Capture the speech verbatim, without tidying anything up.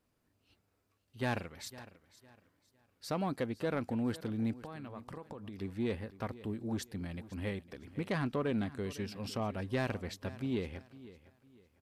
Järvestä. Samoin kävi kerran, kun uistelin, niin painava krokodiliviehe tarttui uistimeeni, kun heitteli. Mikähän todennäköisyys on saada järvestä viehe?